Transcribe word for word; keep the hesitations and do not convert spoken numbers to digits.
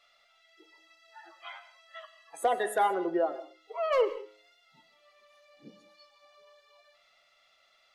Asante sana ndugu yangu.